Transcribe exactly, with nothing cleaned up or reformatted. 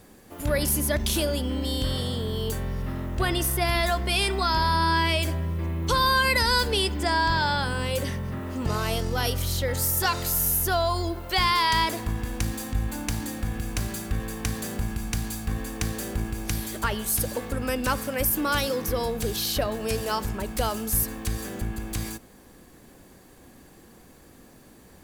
Braces are killing me. When he said open wide, part of me died. My life sure sucks so bad. I used to open my mouth when I smiled, always showing off my gums.